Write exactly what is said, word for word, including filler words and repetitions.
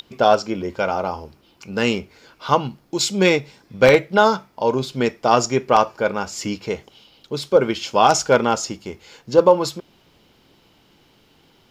ताजगी लेकर आ रहा हूँ। नहीं, हम उसमें बैठना और उसमें ताजगी प्राप्त करना सीखें, उस पर विश्वास करना सीखें। जब हम उसमें